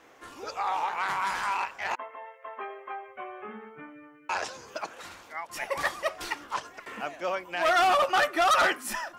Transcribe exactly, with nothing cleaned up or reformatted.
I'm going next. Where are all my guards?